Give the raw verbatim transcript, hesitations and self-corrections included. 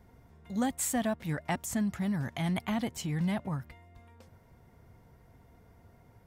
Let's set up your Epson printer and add it to your network.